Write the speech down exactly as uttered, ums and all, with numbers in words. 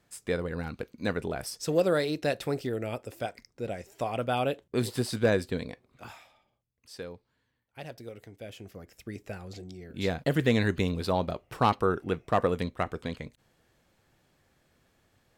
It's the other way around, but nevertheless. So whether I ate that Twinkie or not, the fact that I thought about it... It was just as bad as doing it. So... I'd have to go to confession for like three thousand years. Yeah, everything in her being was all about proper, live, proper living, proper thinking.